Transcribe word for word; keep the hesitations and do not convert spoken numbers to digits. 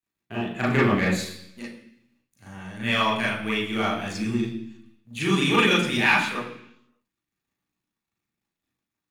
Alright, have a good one, guys. Yeah. Uh, and they all kind of wave you out as you leave. Julie, you want to go to the Astro?